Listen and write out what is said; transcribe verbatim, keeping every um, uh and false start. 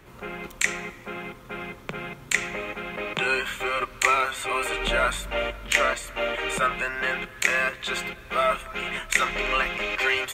Do you feel the buzz or is it just me? Trust me, something in the air just above me, something like a dream.